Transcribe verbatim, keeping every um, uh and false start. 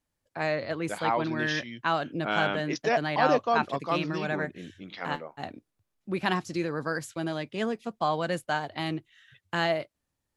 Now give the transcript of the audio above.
Uh, at least the like when we're issue. out in a pub um, and at the night out after the game or whatever, in, in Canada? Uh, um, we kind of have to do the reverse when they're like, Gaelic football, what is that? And uh,